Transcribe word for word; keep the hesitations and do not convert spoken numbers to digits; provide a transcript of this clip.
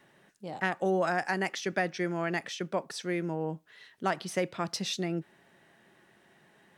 Yeah. Uh, or uh, an extra bedroom or an extra box room, or like you say, partitioning.